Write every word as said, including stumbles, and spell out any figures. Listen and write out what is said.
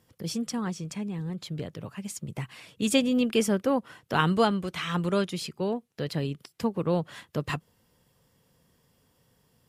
또 신청하신 찬양은 준비하도록 하겠습니다. 이재진님께서도 또 안부 안부 다 물어주시고 또 저희 톡으로 또 밥